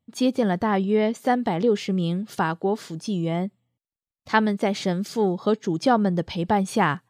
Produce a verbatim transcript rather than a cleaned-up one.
接见了大约三百六十名法国辅祭员。他们在神父和主教们的陪伴下，